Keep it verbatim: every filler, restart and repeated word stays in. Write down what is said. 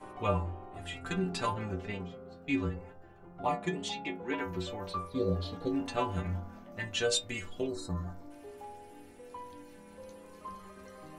Well, if she couldn't tell him the things she was feeling, why couldn't she get rid of the sorts of feelings she couldn't tell him and just be wholesome?